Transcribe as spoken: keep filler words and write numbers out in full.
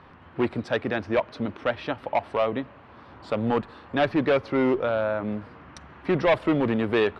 we can take it down to the optimum pressure for off-roading. So mud, now if you go through, um, if you drive through mud in your vehicle,